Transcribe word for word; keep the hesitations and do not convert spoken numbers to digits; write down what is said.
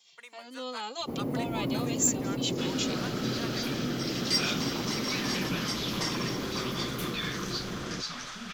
I don't know lah. A lot of people right, they all very selfish by nature.